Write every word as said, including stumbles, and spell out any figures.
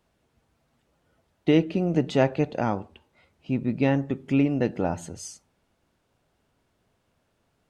Taking the jacket out, he began to clean the glasses.